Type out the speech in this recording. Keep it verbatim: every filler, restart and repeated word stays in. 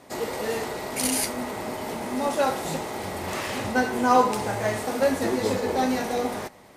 Może od, na, na ogół taka jest tendencja. Pierwsze pytania do